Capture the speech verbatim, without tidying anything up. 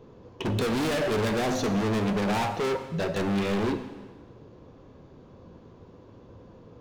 Tuttavia il ragazzo viene liberato da Daniel